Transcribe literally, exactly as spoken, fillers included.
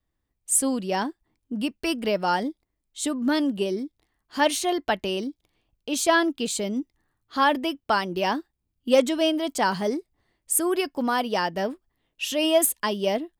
Surya, Gippy Grewal, Shubman Gill, Harshal Patel, Ishan Kishan, Hardik Pandya, Yuzvendra Chahal, Suryakumar Yadav, Shreyas Iyer